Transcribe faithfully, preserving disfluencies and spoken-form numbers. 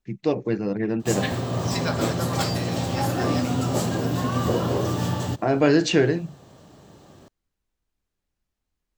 Lector, pues la tarjeta entera. Sí, la tarjeta con la que escaneas. Ah, me parece chévere.